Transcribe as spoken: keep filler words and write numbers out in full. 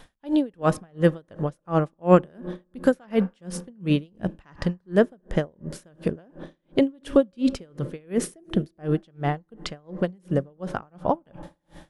I knew it was my liver that was out of order because I had just been reading a patent liver pill circular in which were detailed the various symptoms by which a man could tell when his liver was out of order.